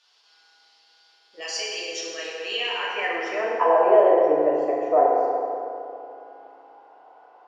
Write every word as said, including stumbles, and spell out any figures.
La serie en su mayoría hace alusión a la vida de los intersexuales.